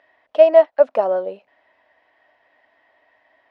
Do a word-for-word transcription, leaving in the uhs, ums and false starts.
Cana of Galilee.